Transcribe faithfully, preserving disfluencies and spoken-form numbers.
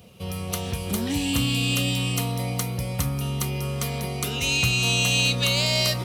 Believe, believe in